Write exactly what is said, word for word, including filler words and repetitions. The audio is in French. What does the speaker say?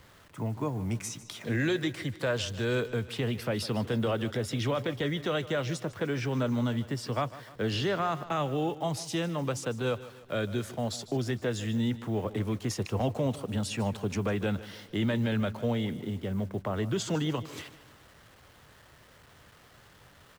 ou encore au Mexique. Le décryptage de Pierrick Fay sur l'antenne de Radio Classique. Je vous rappelle qu'à huit heures quinze, juste après le journal, mon invité sera Gérard Araud, ancien ambassadeur de France aux États-Unis, pour évoquer cette rencontre, bien sûr, entre Joe Biden et Emmanuel Macron, et également pour parler de son livre.